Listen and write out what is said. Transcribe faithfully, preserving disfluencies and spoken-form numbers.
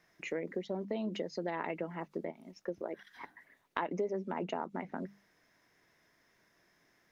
drink or something just so that I don't have to dance, because like I, this is my job, my function.